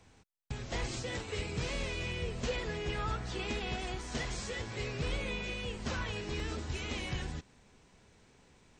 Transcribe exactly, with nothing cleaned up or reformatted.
That should be me, feeling your kiss. That should be me, buying you gifts.